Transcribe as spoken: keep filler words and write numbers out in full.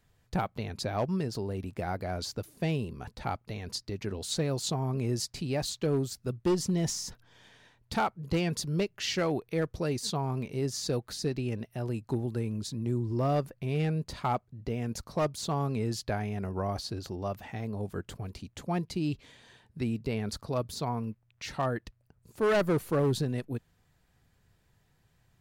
Top Dance album is Lady Gaga's The Fame. Top Dance digital sales song is Tiesto's The Business. Top Dance Mix Show airplay song is Silk City and Ellie Goulding's New Love. And Top Dance Club song is Diana Ross's Love Hangover twenty twenty. The Dance Club song chart forever frozen. It would